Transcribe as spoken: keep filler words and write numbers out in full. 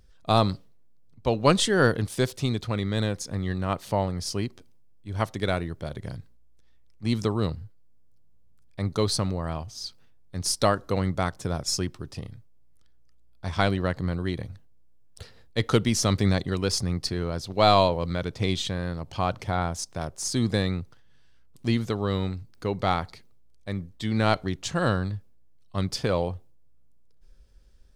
Um, but once you're in fifteen to twenty minutes and you're not falling asleep, you have to get out of your bed again. Leave the room and go somewhere else and start going back to that sleep routine. I highly recommend reading. It could be something that you're listening to as well, a meditation, a podcast that's soothing. Leave the room, go back, and do not return until